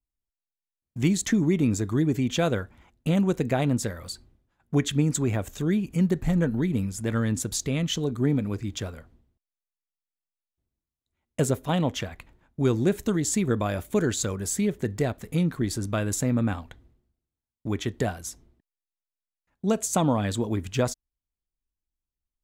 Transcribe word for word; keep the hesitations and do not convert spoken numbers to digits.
These two readings agree with each other and with the guidance arrows, which means we have three independent readings that are in substantial agreement with each other. As a final check, we'll lift the receiver by a foot or so to see if the depth increases by the same amount, which it does. Let's summarize what we've just